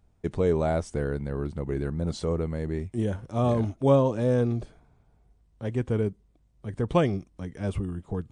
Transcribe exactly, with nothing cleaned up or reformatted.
they play last there, and there was nobody there. Minnesota, maybe. Yeah. Um, yeah. Well, and I get that it, like they're playing, like as we record